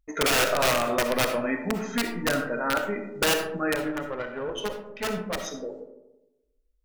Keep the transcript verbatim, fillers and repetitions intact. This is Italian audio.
Ha lavorato nei Puffi, Gli Antenati, Beh, Maialino Coraggioso, Che un passo dopo.